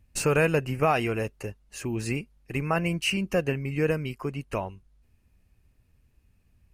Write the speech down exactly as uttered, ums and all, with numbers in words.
Sorella di Violet, Susie rimane incinta del migliore amico di Tom.